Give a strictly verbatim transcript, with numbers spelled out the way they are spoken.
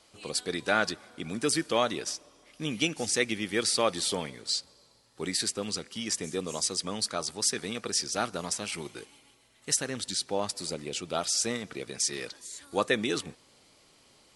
prosperidade e muitas vitórias. Ninguém consegue viver só de sonhos. Por isso estamos aqui estendendo nossas mãos caso você venha precisar da nossa ajuda. Estaremos dispostos a lhe ajudar sempre a vencer, ou até mesmo